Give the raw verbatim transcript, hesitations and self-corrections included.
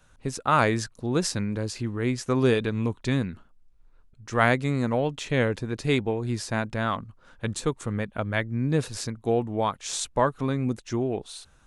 His eyes glistened as he raised the lid and looked in. Dragging an old chair to the table, he sat down, and took from it a magnificent gold watch sparkling with jewels.